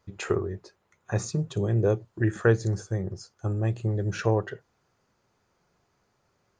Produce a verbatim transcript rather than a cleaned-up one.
through it, I seem to end up rephrasing things and making them shorter.